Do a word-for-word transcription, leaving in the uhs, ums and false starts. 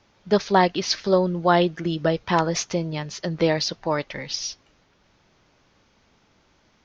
The flag is flown widely by Palestinians and their supporters.